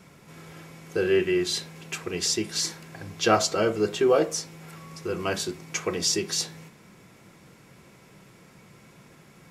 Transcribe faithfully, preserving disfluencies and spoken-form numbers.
that it is twenty-six and just over the two eighths, so that makes it twenty-six